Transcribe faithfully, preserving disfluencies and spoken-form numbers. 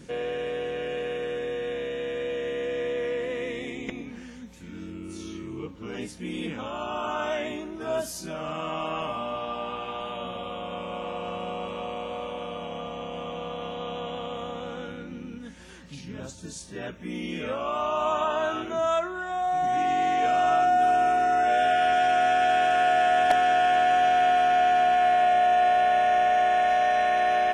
To a place behind the sun, just a step beyond the beyond the